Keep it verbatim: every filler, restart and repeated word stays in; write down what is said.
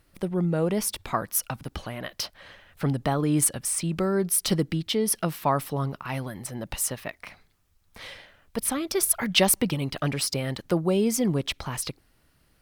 the remotest parts of the planet, from the bellies of seabirds to the beaches of far-flung islands in the Pacific. But scientists are just beginning to understand the ways in which plastic